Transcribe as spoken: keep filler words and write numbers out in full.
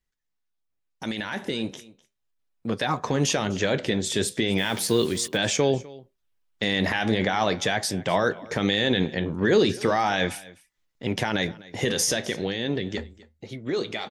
I mean, I think without Quinshon Judkins just being absolutely special and having a guy like Jackson Dart come in and, and really thrive and kind of hit a second wind and get, he really got